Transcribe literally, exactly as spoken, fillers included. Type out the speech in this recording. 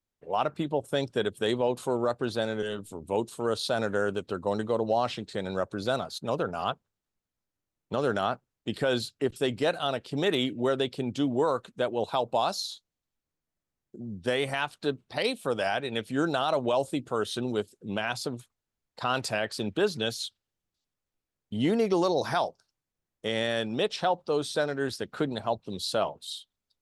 A lot of people think that if they vote for a representative or vote for a senator, that they're going to go to Washington and represent us. No, they're not. No, they're not. Because if they get on a committee where they can do work that will help us, they have to pay for that. And if you're not a wealthy person with massive contacts in business, you need a little help. And Mitch helped those senators that couldn't help themselves.